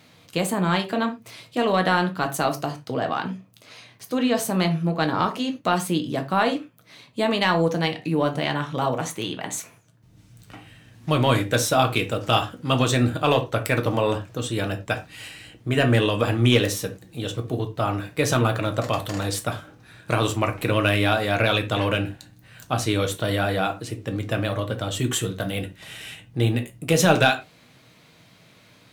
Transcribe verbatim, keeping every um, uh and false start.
kesän aikana ja luodaan katsausta tulevaan. Studiossamme mukana Aki, Pasi ja Kai ja minä uutena juontajana Laura Stevens. Moi moi, tässä Aki. Tota, mä voisin aloittaa kertomalla tosiaan, että mitä meillä on vähän mielessä, jos me puhutaan kesän aikana tapahtuneista rahoitusmarkkinoiden ja, ja reaalitalouden asioista ja, ja sitten mitä me odotetaan syksyltä, niin, niin kesältä